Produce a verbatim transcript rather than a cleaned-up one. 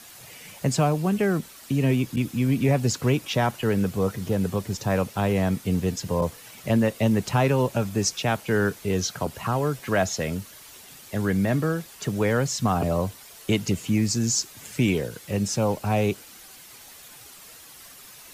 And so I wonder, you know, you, you, you have this great chapter in the book. Again, the book is titled I Am Invincible. And the, and the title of this chapter is called Power Dressing. And remember to wear a smile. It diffuses fear. And so I,